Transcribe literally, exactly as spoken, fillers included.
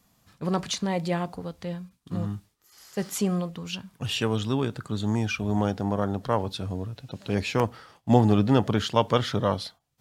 Вона починає дякувати. Ну, угу. Це цінно дуже. А ще важливо, я так розумію, що ви маєте моральне право це говорити. Тобто, якщо, умовно, людина прийшла перший раз,